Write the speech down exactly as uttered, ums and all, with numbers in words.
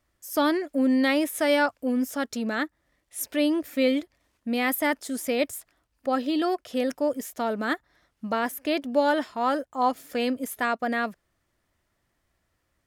सन् उन्नाइस सय उन्सट्ठीमा स्प्रिङफिल्ड, म्यासाचुसेट्स, पहिलो खेलको स्थलमा बास्केटबल हल अफ फेम स्थापना